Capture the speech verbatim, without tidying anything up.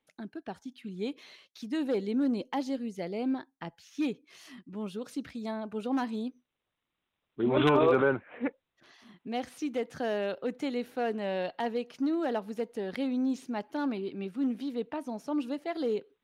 un peu particulier qui devait les mener à Jérusalem à pied. Bonjour Cyprien, bonjour Marie. Oui, bonjour, bonjour Isabelle. Merci d'être euh, au téléphone euh, avec nous. Alors vous êtes réunis ce matin, mais, mais vous ne vivez pas ensemble. Je vais faire les,